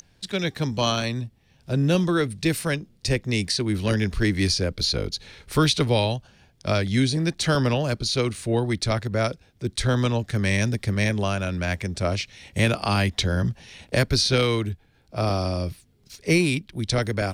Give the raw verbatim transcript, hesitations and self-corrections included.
It's going to combine a number of different techniques that we've learned in previous episodes. First of all, uh, using the terminal, episode four, we talk about the terminal command, the command line on Macintosh, and iTerm. Episode uh, eight, we talk about